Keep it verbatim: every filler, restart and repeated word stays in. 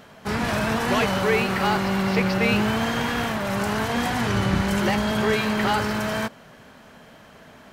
Right three, cut, sixty. Left three, cut.